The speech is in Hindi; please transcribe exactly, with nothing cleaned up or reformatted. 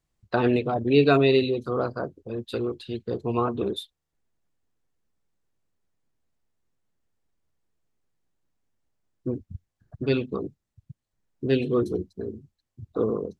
टाइम निकालिएगा मेरे लिए थोड़ा सा। चलो ठीक है, घुमा दो इसको। बिल्कुल बिल्कुल बिल्कुल। तो